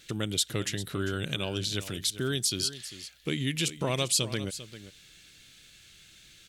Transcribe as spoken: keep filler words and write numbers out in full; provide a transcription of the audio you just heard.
tremendous coaching career and all these different experiences. But you just brought up something that